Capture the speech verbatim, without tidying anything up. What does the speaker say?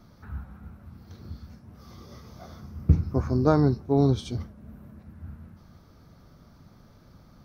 По фундамент полностью